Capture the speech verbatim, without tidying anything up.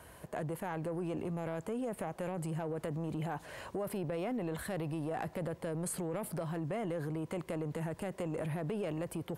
الدفاع الجوي الإماراتي في اعتراضها وتدميرها. وفي بيان للخارجية أكدت مصر رفضها البالغ لتلك الانتهاكات الإرهابية التي